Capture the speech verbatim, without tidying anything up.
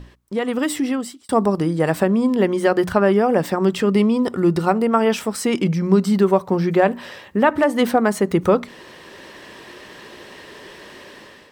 Il y a les vrais sujets aussi qui sont abordés. Il y a la famine, la misère des travailleurs, la fermeture des mines, le drame des mariages forcés et du maudit devoir conjugal, la place des femmes à cette époque.